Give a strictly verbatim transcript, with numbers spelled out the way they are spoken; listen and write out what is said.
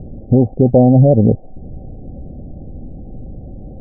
He'll skip on ahead of us.